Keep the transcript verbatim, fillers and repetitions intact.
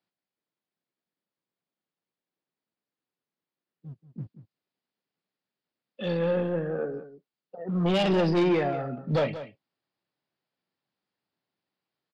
آه، مياه غازية ضعف.